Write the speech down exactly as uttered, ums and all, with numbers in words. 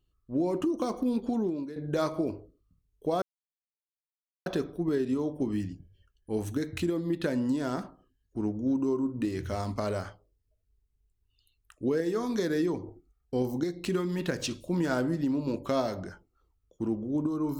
Bw'otuuka ku nkulungo eddako kwata ekkubo eryokubiri ovuge kilomita nnya ku luguudo oludda e Kampala. Weeyongereyo ovuge kilomita kikumi abiri mu mukaaga ku luguudo oluva